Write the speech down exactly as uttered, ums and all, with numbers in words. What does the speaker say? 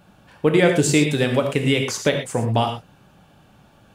What do you have to say to them? What can they expect from Bach?